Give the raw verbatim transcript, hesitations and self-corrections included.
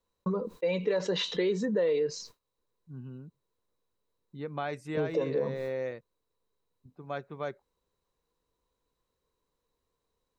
entre essas três ideias. Uhum. E, mas e aí, é, tu, mas tu vai